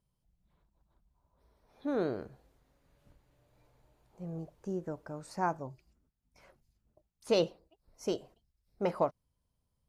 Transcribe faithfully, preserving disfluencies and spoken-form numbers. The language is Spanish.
Hmm, emitido, causado. Sí, sí, mejor.